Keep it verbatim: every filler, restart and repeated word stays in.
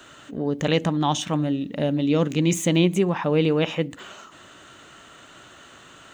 وتلاتة من عشرة مليار جنيه السنة دي، وحوالي واحد